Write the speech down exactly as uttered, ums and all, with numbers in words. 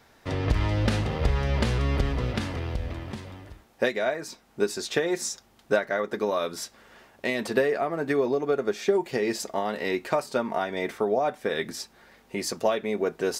Hey guys, this is Chase, that guy with the gloves, and today I'm going to do a little bit of a showcase on a custom I made for Wadfigs. He supplied me with this